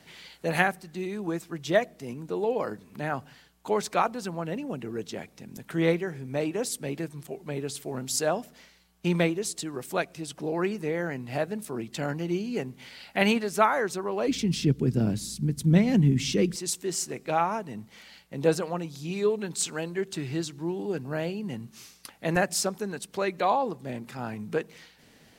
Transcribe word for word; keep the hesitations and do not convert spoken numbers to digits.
that have to do with rejecting the Lord. Now, of course, God doesn't want anyone to reject him. The Creator who made us, made, him for, made us for himself. He made us to reflect his glory there in heaven for eternity. And, and he desires a relationship with us. It's man who shakes his fist at God and, and doesn't want to yield and surrender to his rule and reign. And, and that's something that's plagued all of mankind. But